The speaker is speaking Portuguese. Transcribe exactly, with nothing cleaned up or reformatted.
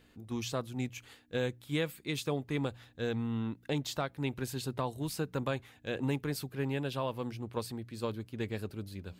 dos Estados Unidos, uh, Kiev. Este é um tema um, em destaque na imprensa estatal russa, também uh, na imprensa ucraniana. Já lá vamos no próximo episódio aqui da Guerra Traduzida.